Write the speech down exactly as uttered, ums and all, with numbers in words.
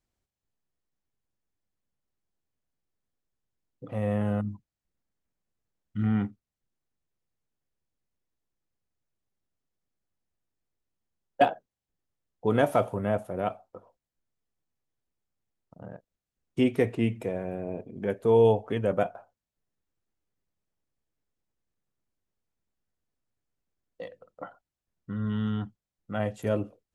آه. مم. لا، كنافة كنافة لا. كيكة كيكة، جاتو كده بقى. مم. ماشي يلا.